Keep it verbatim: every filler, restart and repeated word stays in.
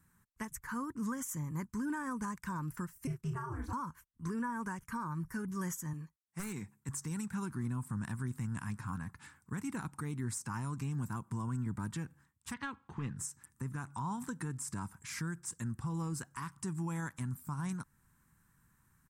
That's code LISTEN at Blue Nile dot com for fifty dollars off. Blue Nile dot com, code LISTEN. Hey, it's Danny Pellegrino from Everything Iconic. Ready to upgrade your style game without blowing your budget? Check out Quince. They've got all the good stuff, shirts and polos, activewear, and fine